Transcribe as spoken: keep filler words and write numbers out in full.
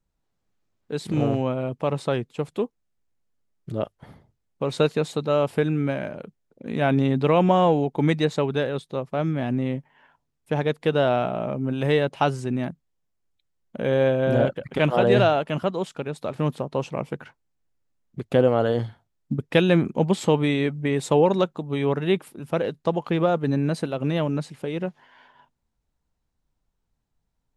اه. اسمه باراسايت، شفته؟ لا. باراسايت يا اسطى ده فيلم آه، يعني دراما وكوميديا سوداء يا اسطى، فاهم يعني؟ في حاجات كده من اللي هي تحزن يعني. آه، لا، ك- كان بيتكلم على خد ايه؟ يلا كان خد اوسكار يا اسطى ألفين وتسعتاشر على فكرة. بيتكلم على ايه؟ بيتكلم، بص هو بي... بيصور لك، بيوريك الفرق الطبقي بقى بين الناس الأغنياء والناس الفقيرة.